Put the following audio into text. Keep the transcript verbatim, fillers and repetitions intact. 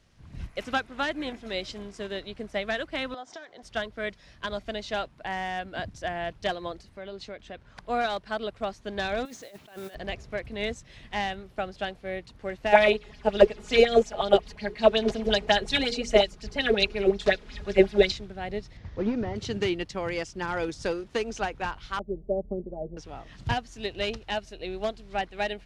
It's about providing the information so that you can say, right, okay, well I'll start in Strangford and I'll finish up um, at uh, Delamont for a little short trip, or I'll paddle across the Narrows if I'm an expert canoeist, um, from Strangford to Portaferry, have a look at the sails on up to Kirkcudbright, something like that. It's really, as you say, it's to tailor make your own trip with the information provided. Well, you mentioned the notorious Narrows, so things like that hazards are pointed out as well. Absolutely, absolutely. We want to provide the right information